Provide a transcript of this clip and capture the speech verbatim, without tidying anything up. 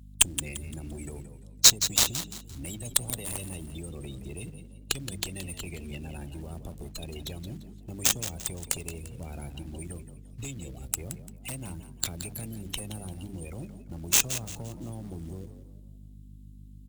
Tune na Muiru. Shepu ici nĩ ithatũ harĩa hena ithiorũrĩ igĩrĩ, kĩmwe kĩnene kĩgemie na rangi wa purple ũtarĩ njamu na mũico wakĩo ũkĩrĩ wa rangi mũirũ. Thĩinĩ wakĩo hena kangĩ kanini kena rangi mwerũ na mũico wako no mũirũ.